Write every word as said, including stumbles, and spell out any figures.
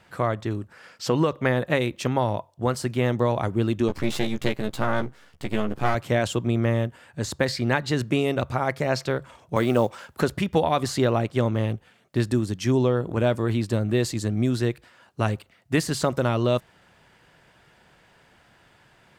car dude. So look, man, hey, Jamal, once again, bro, I really do appreciate you taking the time to get on the podcast with me, man, especially not just being a podcaster or, you know, because people obviously are like, yo, man, this dude's a jeweler, whatever. He's done this. He's in music. Like, this is something I love.